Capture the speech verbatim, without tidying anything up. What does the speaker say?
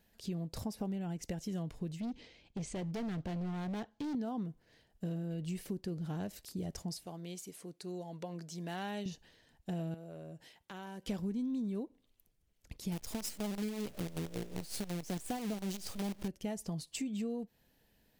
qui ont transformé leur expertise en produit, et ça donne un panorama énorme euh, du photographe qui a transformé ses photos en banque d'images, euh, à Caroline Mignot, qui a transformé euh, son, sa salle d'enregistrement de podcast en studio.